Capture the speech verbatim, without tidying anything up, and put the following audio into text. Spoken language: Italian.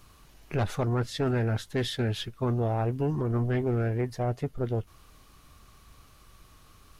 La formazione è la stessa del secondo album, ma non vengono realizzati prodotti.